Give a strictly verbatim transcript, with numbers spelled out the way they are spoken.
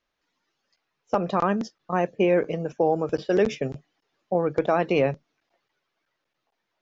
Sometimes I appear in the form of a solution or a good idea.